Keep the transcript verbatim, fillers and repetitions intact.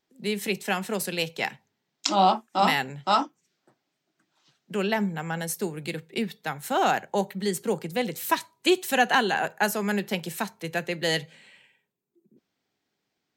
det är fritt fram för oss att leka. Ja, ja, men ja. Då lämnar man en stor grupp utanför och blir språket väldigt fattigt för att alla, alltså om man nu tänker fattigt att det blir